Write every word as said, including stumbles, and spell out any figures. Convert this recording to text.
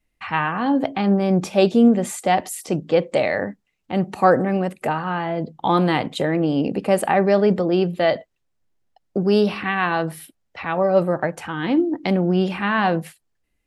have, and then taking the steps to get there and partnering with God on that journey. Because I really believe that we have power over our time, and we have